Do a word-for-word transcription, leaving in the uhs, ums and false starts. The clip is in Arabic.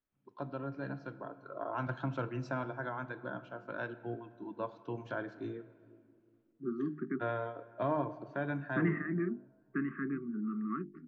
لا قدر الله تلاقي نفسك بعد عندك خمسة وأربعين سنة ولا حاجة، وعندك بقى مش عارف قلب وضغط ومش عارف ايه. بالظبط كده. اه ففعلا تاني حاول. حاجة تاني حاجة من الممنوعات